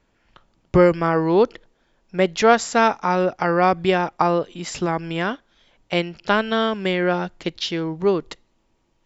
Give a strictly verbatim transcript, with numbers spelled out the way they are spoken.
Burmah Road, Madrasah Al Arabiah Al Islamiah and Tanah Merah Kechil Road.